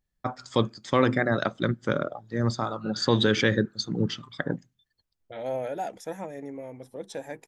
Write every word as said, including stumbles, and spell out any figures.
بتتفرج تتفرج يعني على افلام في اللي هي مثلا على منصات زي شاهد مثلا، واتش الحاجات دي؟ آه لا بصراحة يعني ما ما اتفرجتش على حاجات